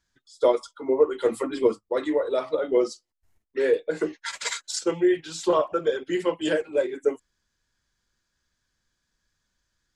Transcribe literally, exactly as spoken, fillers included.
starts to come over to confront us. He goes, Waggy, what are you laughing at? I goes, mate, somebody just slapped a bit of beef up your head like it's a